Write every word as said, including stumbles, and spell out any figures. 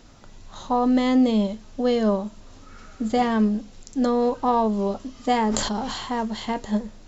How many will them know of that have happened?